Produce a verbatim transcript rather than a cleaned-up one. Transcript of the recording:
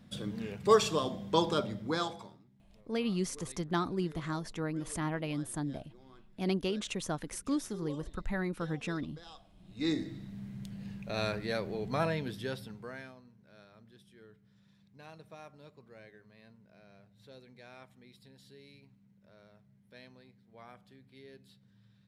First of all, both of you, welcome. Lady Eustace did not leave the house during the Saturday and Sunday and engaged herself exclusively with preparing for her journey. You. Uh, yeah, well, my name is Justin Brown. Uh, I'm just your nine to five knuckle dragger, man. Uh, Southern guy from East Tennessee, uh, family, wife, two kids.